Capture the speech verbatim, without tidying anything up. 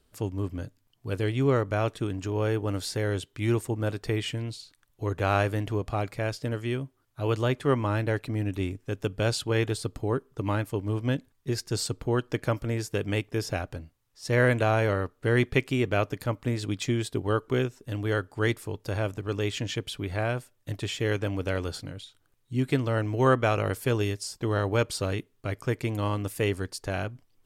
full movement. Whether you are about to enjoy one of Sarah's beautiful meditations or dive into a podcast interview, I would like to remind our community that the best way to support the mindful movement is to support the companies that make this happen. Sarah and I are very picky about the companies we choose to work with, and we are grateful to have the relationships we have and to share them with our listeners. You can learn more about our affiliates through our website by clicking on the Favorites tab,